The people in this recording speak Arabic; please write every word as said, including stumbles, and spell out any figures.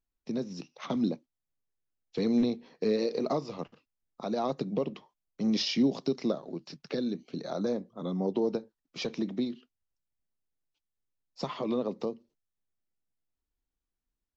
تنزل حملة، فاهمني؟ آه الازهر عليه عاتق برضه، ان الشيوخ تطلع وتتكلم في الاعلام عن الموضوع ده بشكل كبير. صح ولا انا غلطان؟